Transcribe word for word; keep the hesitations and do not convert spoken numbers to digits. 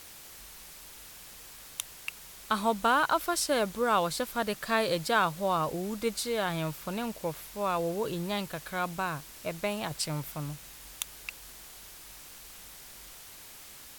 Ahoba afahye bro a wo hyefa de kai agya aho a owu de gye ahemfo ne nkrofo a wo wo enyan kakraba a eben achemfo no.